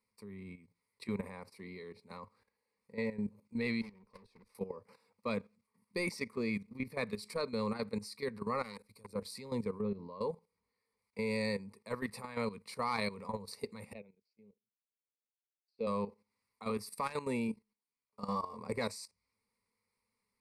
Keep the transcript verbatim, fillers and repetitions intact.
three, two and a half, three years now, and maybe even closer to four. But basically, we've had this treadmill, and I've been scared to run on it because our ceilings are really low. And every time I would try, I would almost hit my head on the ceiling. So I was finally, um, I guess,